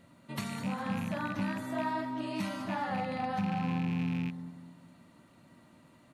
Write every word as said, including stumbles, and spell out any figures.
masa-masa kita